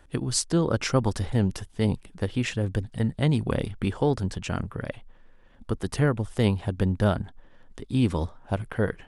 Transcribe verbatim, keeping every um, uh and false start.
It was still a trouble to him to think that he should have been in any way beholden to John Gray. But the terrible thing had been done. The evil had occurred.